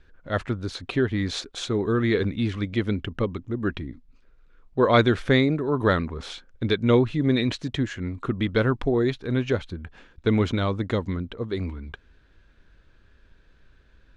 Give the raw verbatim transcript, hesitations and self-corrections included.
after the securities so early and easily given to public liberty, were either feigned or groundless, and that no human institution could be better poised and adjusted than was now the government of England.